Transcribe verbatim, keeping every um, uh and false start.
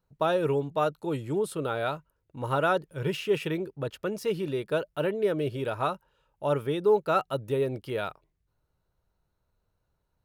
उपाय रोमपाद को यूँ सुनाया, महाराज ऋश्यशृंग बचपन से ही लेकर अरण्य में ही रहा, और वेदों का अध्ययन किया।